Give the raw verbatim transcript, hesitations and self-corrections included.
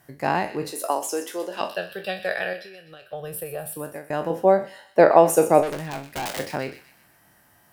gut, which is also a tool to help them protect their energy and like only say yes to what they're available for, they're also probably going to have gut or tummy